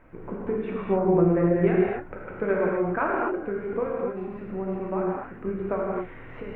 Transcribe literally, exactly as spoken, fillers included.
купить чехол Бандолье, который вам не кажется, который стоит восемьдесят восемь баксов, плюс там